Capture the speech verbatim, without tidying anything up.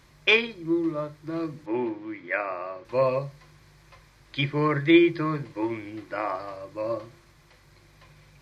Éjmulatnak bújjába, kifordított bundába,